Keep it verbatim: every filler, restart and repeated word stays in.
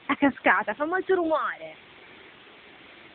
a cascata, fa molto rumore.